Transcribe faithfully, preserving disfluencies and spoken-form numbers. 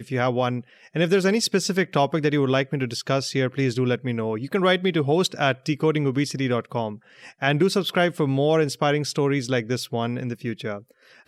if you have one. And if there's any specific topic that you would like me to discuss here, please do let me know. You can write me to host at decoding obesity dot com. And do subscribe for more inspiring stories like this one in the future.